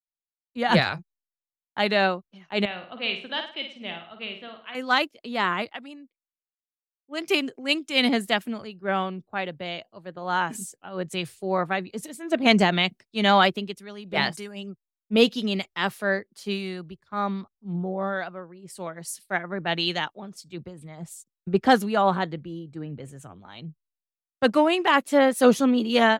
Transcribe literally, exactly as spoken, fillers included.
Yeah. Yeah. I know. Yeah. I know. Okay, so that's good to know. Okay, so I liked yeah, I I mean, LinkedIn LinkedIn has definitely grown quite a bit over the Mhm. last, I would say, four or five years since the pandemic, you know, I think it's really been Yes. doing making an effort to become more of a resource for everybody that wants to do business because we all had to be doing business online. But going back to social media